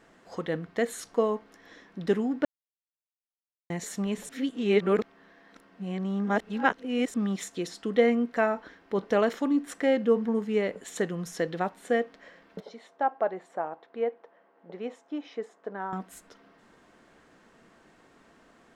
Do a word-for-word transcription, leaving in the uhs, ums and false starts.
chodem Tesco, drůbe směství jený Martiva i z místě Studenka po telefonické domluvě sedm set dvacet tři sta padesát pět dvě stě šestnáct.